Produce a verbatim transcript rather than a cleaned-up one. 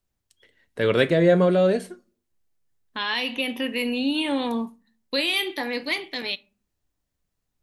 ¿Te acordás que habíamos hablado de eso? Ay, qué entretenido. Cuéntame, cuéntame.